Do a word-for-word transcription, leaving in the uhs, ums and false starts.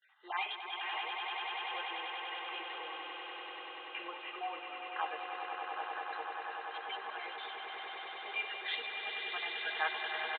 Leichtigkeit und es geht um Emotionen, alles. Also ich nehme euch in diese Geschichten von den Vergangenheit.